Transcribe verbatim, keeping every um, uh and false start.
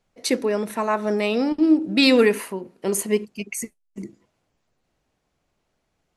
Tipo, eu não falava nem beautiful. Eu não sabia o que que